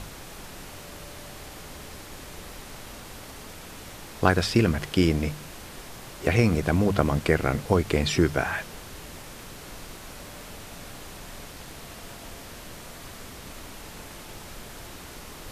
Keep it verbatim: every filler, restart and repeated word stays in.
Laita silmät kiinni ja hengitä muutaman kerran oikein syvään.